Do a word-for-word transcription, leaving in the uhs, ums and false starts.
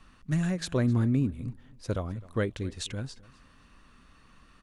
"May I explain my meaning?" said I, greatly distressed.